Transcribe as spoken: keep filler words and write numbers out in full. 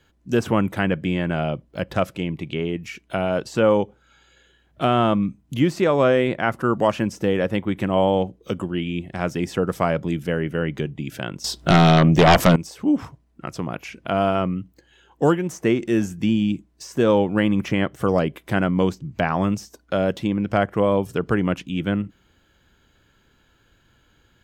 this one kind of being a, a tough game to gauge. Uh, so um, U C L A after Washington State, I think we can all agree, has a certifiably very, very good defense. Um, the offense, whew, not so much. Um, Oregon State is the still reigning champ for like kind of most balanced uh, team in the Pac twelve. They're pretty much even.